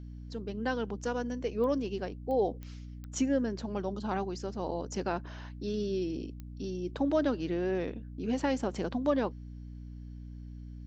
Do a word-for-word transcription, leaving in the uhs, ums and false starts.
좀 맥락을 못 잡았는데 요런 얘기가 있고 지금은 정말 너무 잘하고 있어서 제가 이, 이 통번역 일을 이 회사에서 제가 통번역